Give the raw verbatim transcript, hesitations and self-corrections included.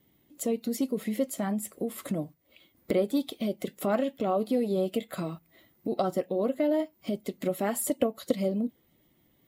zweitausendfünfundzwanzig aufgenommen. Die Predigt hat der Pfarrer Claudio Jäger gehabt und an der Orgel hat der Professor Doktor Helmut